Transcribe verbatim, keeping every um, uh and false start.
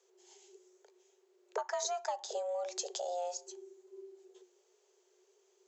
покажи какие мультики есть.